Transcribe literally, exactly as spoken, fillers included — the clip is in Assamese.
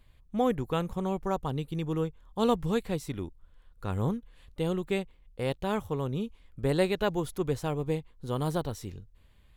মই দোকানখনৰ পৰা পানী কিনিবলৈ অলপ ভয় খাইছিলোঁ কাৰণ তেওঁলোকে এটাৰ সলনি বেলেগ এটা বস্তু বেচাৰ বাবে জনাজাত আছিল।